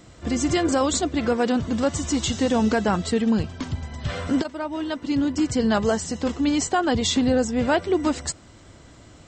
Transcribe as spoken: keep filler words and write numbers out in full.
Президент заочно приговорен к двадцати четырем годам тюрьмы. Добровольно-принудительно власти Туркменистана решили развивать любовь к